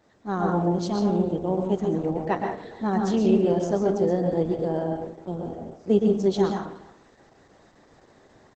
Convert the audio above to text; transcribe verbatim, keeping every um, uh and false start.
那我们的乡民也都非常的有感。那基于一个社会责任的一个呃立定之下，